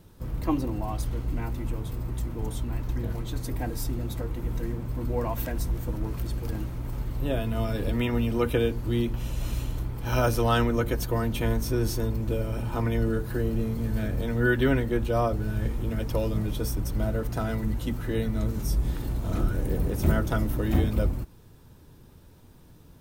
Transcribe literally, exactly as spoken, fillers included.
Comes in a loss, but Matthew Joseph with two goals tonight, three yeah. points, just to kind of see him start to get the reward offensively for the work he's put in. Yeah, no, I, I mean, when you look at it, we, uh, as a line, we look at scoring chances and uh, how many we were creating, and, I, and we were doing a good job. And I, you know, I told him it's just it's a matter of time when you keep creating those. It's, uh, it's a matter of time before you end up